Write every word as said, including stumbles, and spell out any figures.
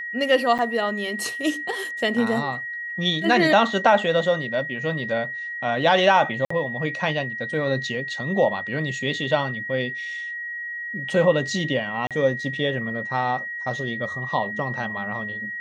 那个时候还比较年轻，虽然听起来很，啊，你那你但是当时大学的时候，你的比如说你的呃压力大，比如说会我们会看一下你的最后的结成果嘛，比如你学习上你会最后的绩点啊，最后的 G P A 什么的，它它是一个很好的状态嘛，然后你